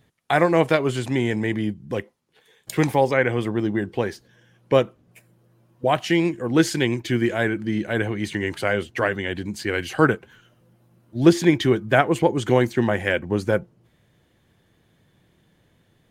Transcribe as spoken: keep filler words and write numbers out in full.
I don't know if that was just me, and maybe like Twin Falls, Idaho is a really weird place, but watching or listening to the the Idaho Eastern game, because I was driving, I didn't see it, I just heard it. Listening to it, that was what was going through my head, was that